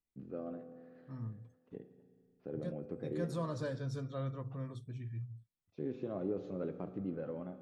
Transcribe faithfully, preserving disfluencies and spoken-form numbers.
zone, Mm. che In sarebbe che, molto in che carino. zona sei, senza entrare troppo nello specifico? Sì, sì, no, io sono dalle parti di Verona,